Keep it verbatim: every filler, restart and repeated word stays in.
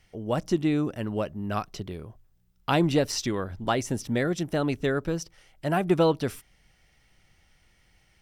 what to do and what not to do. I'm Jeff Stewart, licensed marriage and family therapist, and I've developed a